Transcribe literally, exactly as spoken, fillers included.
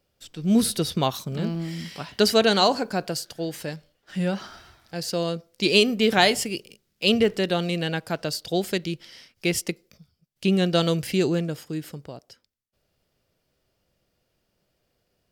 du musst das machen. Ne? Mhm. Das war dann auch eine Katastrophe. Ja. Also die, die Reise endete dann in einer Katastrophe. Die Gäste gingen dann um vier Uhr in der Früh von Bord.